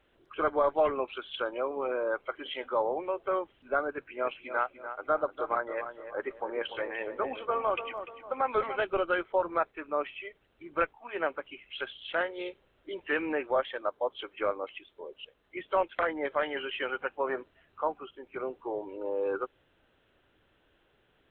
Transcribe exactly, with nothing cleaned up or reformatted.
która była wolną przestrzenią, e, praktycznie gołą, no to damy te pieniążki na zaadaptowanie tych pomieszczeń do używalności. No mamy różnego rodzaju formy aktywności i brakuje nam takich przestrzeni intymnych właśnie na potrzeb działalności społecznej. I stąd fajnie, fajnie, że się, że tak powiem, konkurs w tym kierunku e,